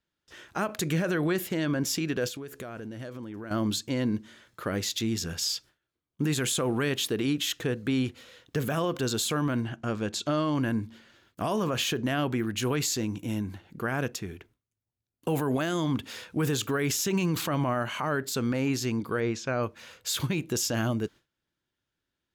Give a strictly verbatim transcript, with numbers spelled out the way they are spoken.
up together with him and seated us with God in the heavenly realms in Christ Jesus. These are so rich that each could be developed as a sermon of its own, and all of us should now be rejoicing in gratitude, overwhelmed with his grace, singing from our hearts, amazing grace. How sweet the sound that